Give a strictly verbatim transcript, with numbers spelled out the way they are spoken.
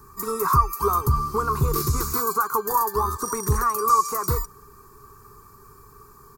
Be in your whole flow. When I'm here to give views like a war, I'm stupid behind low cap.